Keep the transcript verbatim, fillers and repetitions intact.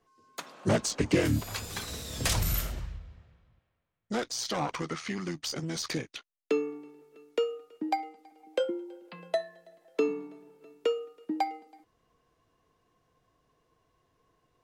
Let's begin. Let's start with a few loops in this kit.